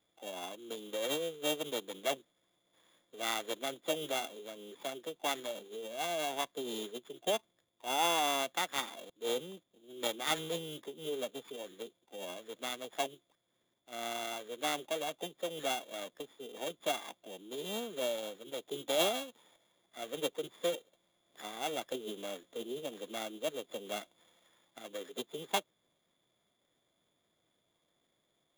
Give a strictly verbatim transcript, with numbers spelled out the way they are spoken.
của mình đối với vấn đề Biển Đông. Và Việt Nam trông đợi rằng xem cái quan hệ giữa Hoa Kỳ với Trung Quốc có tác hại đến nền an ninh cũng như là cái sự ổn định của Việt Nam hay không. À, Việt Nam có lẽ cũng trông đợi ở cái sự hỗ trợ của Mỹ về vấn đề kinh tế, à, vấn đề quân sự. Đó là cái gì mà tôi nghĩ rằng Việt Nam rất là trông đợi, à, bởi vì cái chính sách